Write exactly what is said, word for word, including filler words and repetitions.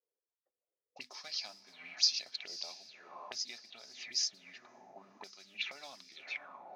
Die Quechan bemühen sich aktuell darum, dass ihr rituelles Wissen mit Kronen der Brynja verloren geht.